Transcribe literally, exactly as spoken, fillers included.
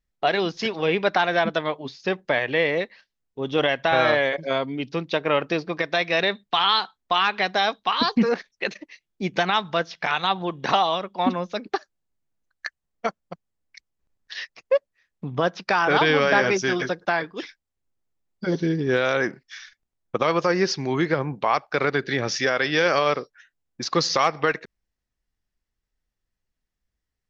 अरे उसी वही बताने जा रहा था मैं उससे पहले। वो जो रहता हाँ है अ, मिथुन चक्रवर्ती उसको कहता है कि अरे पा पा कहता है पा तो कहता है, इतना बचकाना बुढ़ा और कौन हो सकता है? बचकाना अरे भाई बुढ़ा कैसे हंसी। हो सकता है कुछ। अरे यार, बताओ बताओ, ये इस मूवी का हम बात कर रहे थे, इतनी हंसी आ रही है, और इसको साथ बैठ